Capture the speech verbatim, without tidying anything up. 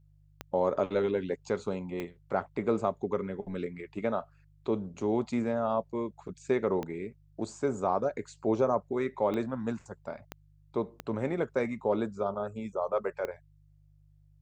और अलग अलग लेक्चर्स होंगे, प्रैक्टिकल्स आपको करने को मिलेंगे, ठीक है ना। तो जो चीजें आप खुद से करोगे उससे ज्यादा एक्सपोजर आपको एक कॉलेज में मिल सकता है। तो तुम्हें नहीं लगता है कि कॉलेज जाना ही ज्यादा बेटर है?